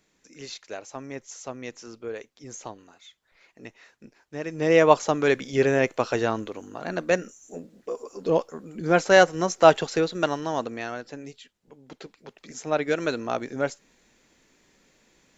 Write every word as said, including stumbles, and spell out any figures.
ilişkiler, samimiyetsiz samimiyetsiz böyle insanlar. Yani nere, nereye baksan böyle bir iğrenerek bakacağın durumlar. Yani ben o- üniversite hayatını nasıl daha çok seviyorsun ben anlamadım yani. Sen hiç bu tip, bu tip insanları görmedin mi abi? Üniversite